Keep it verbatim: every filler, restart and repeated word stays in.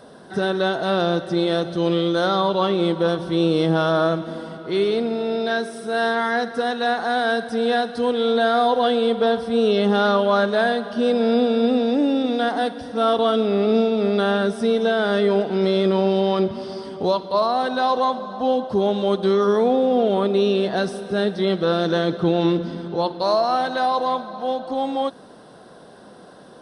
لآتية لا ريب فيها إن الساعة لآتية لا ريب فيها ولكن أكثر الناس لا يؤمنون وقال ربكم ادعوني أستجب لكم وقال ربكم